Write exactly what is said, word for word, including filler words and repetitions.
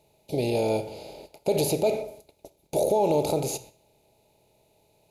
Mais euh, en fait, je sais pas pourquoi on est en train de